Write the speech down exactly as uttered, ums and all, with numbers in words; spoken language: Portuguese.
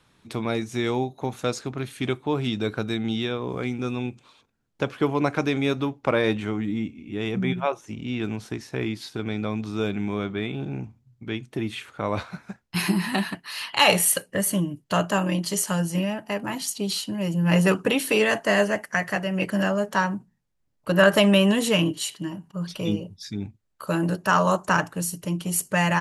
Então, mas eu confesso que eu prefiro a corrida. Academia eu ainda não. Até porque eu vou na academia do prédio e, e aí é bem Hum. vazia. Não sei se é isso também, dá um desânimo. É bem, bem triste ficar lá. É, so- assim, totalmente sozinha é mais triste mesmo, mas eu prefiro até as ac- a academia quando ela tá, quando ela tem menos gente, né? Sim, Porque sim. quando tá lotado, que você tem que esperar